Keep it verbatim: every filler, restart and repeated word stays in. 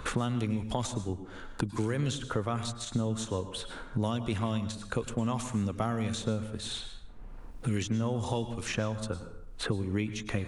If landing were possible, the grimmest crevassed snow slopes lie behind to cut one off from the barrier surface. There is no hope of shelter till we reach Cape